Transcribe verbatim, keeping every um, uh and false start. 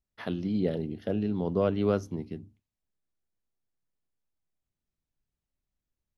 بيحليه يعني، بيخلي الموضوع ليه وزن كده.